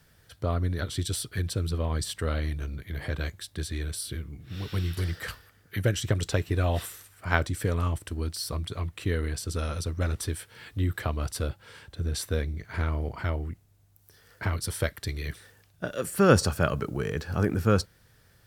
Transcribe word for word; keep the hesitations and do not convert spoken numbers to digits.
But I mean, actually, just in terms of eye strain and you know headaches, dizziness, when you when you eventually come to take it off, how do you feel afterwards? I'm I'm curious as a as a relative newcomer to to this thing, how how how it's affecting you. At first, I felt a bit weird. I think the first